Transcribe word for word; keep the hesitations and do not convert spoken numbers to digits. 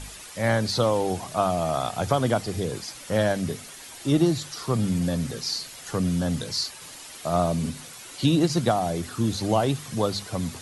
And so uh, I finally got to his, and it is tremendous, tremendous. Um, he is a guy whose life was completely